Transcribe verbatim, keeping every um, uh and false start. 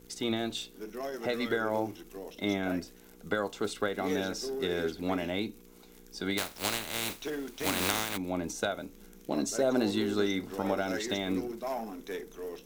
sixteen inch heavy barrel, and the barrel twist rate on this is one in eight. So we got one in eight, one in nine, and one in seven. One in seven is usually, from what I understand,